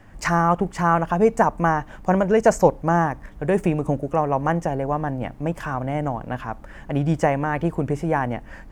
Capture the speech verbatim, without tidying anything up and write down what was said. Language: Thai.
เช้าทุกเช้านะคะพี่จับมาเพราะมันเลยจะสดมากแล้วด้วยฝีมือของกุ๊กเราเรามั่นใจเลยว่ามันเนี่ยไม่คาวแน่นอนนะครับอันนี้ดีใจมากที่คุณพิชยาเนี่ย